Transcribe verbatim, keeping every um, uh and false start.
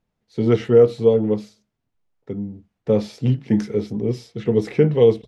Sehr, sehr schwer zu sagen, was denn das Lieblingsessen ist. Ich glaube, als Kind war das